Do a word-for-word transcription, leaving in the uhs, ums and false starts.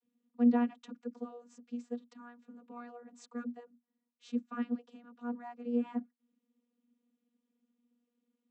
When Dinah took the clothes a piece at a time from the boiler and scrubbed them, she finally came upon Raggedy Ann.